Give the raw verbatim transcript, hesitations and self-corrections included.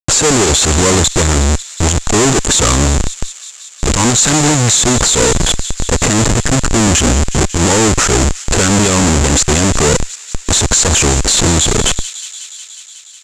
Silius, as well as Janus, was appalled at the song, but on assembling his soothsayers, they came to the conclusion that the moral truth turned the omen against the emperor, the successor of the Caesars.